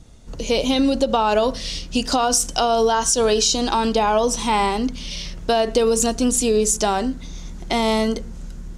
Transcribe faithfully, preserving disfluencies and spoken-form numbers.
hit him with the bottle. He caused a laceration on Daryl's hand, but there was nothing serious done. And